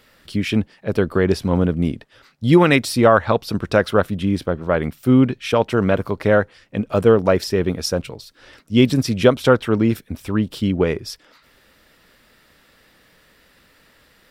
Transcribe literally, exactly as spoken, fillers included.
at their greatest moment of need. U N H C R helps and protects refugees by providing food, shelter, medical care, and other life-saving essentials. The agency jumpstarts relief in three key ways.